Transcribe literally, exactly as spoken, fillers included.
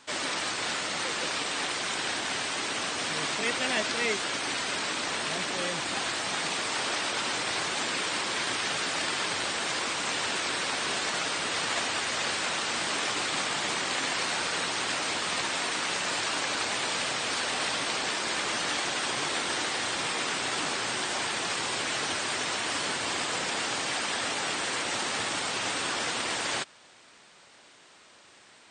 Straight na lang, straight. Okay.